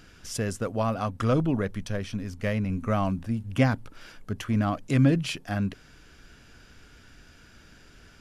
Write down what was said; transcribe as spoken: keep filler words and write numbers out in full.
says that while our global reputation is gaining ground, the gap between our image and